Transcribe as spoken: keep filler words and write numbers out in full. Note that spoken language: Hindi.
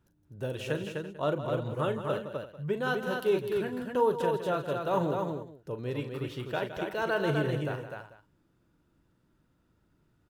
दर्शन और ब्रह्मांड पर बिना थके घंटों चर्चा करता हूँ तो मेरी खुशी का ठिकाना नहीं रहता।